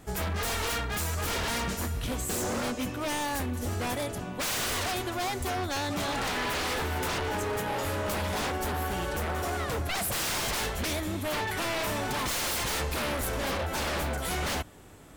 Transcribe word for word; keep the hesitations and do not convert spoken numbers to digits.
Kiss may be grand, but it won't pay the rental on your back. Have to feed your pussy. Men grow cold, girls grow old.